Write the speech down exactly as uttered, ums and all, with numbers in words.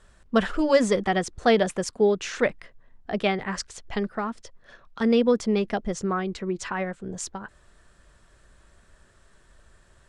But who is it that has played us this gold trick? Again asked Pencroft, unable to make up his mind to retire from the spot.